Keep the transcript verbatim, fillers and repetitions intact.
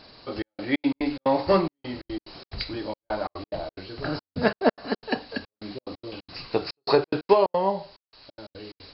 Lui, non, lui, lui, on va à l'arrière, je sais pas. Ça serait peut-être pas, hein?